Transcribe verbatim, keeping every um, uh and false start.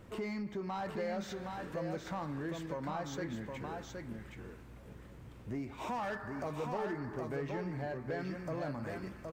came to my desk from the Congress for my signature. The heart of the voting provision had been eliminated.